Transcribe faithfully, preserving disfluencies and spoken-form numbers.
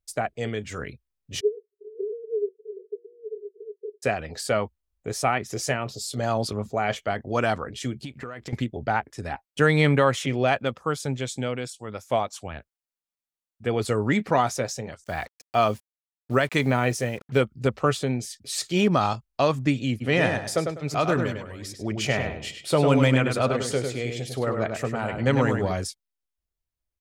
It's that imagery setting. So the sights, the sounds, the smells of a flashback, whatever. And she would keep directing people back to that. During E M D R, she let the person just notice where the thoughts went. There was a reprocessing effect of recognizing the, the person's schema of the event. Yeah, sometimes, sometimes other memories, memories would change. change. Someone, Someone may notice other associations to wherever that traumatic memory was.